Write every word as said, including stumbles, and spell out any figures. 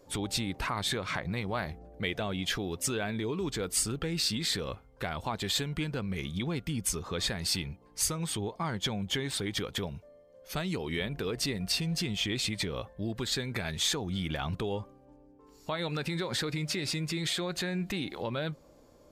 足迹踏涉海内外，每到一处自然流露着慈悲喜舍，感化着身边的每一位弟子和善信，僧俗二众追随者众。凡有缘得见亲近学习者，无不深感受益良多。欢迎我们的听众收听戒心经说真谛，我们